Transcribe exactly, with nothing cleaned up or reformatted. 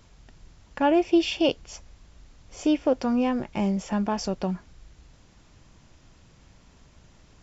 Curry Fish Heads Seafood Tom Yum and Sambal Sotong